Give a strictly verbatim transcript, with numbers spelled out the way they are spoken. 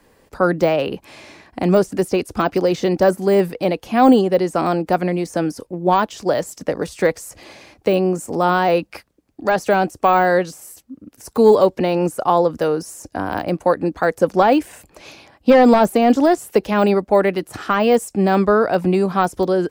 per day. And most of the state's population does live in a county that is on Governor Newsom's watch list that restricts things like restaurants, bars, school openings, all of those uh, important parts of life. Here in Los Angeles, the county reported its highest number of new hospital